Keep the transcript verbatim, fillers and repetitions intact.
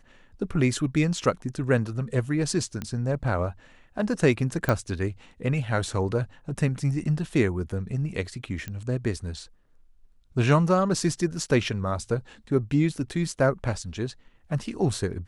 The police would be instructed to render them every assistance in their power and to take into custody any householder attempting to interfere with them in the execution of their business. The gendarme assisted the station-master to abuse the two stout passengers, and he also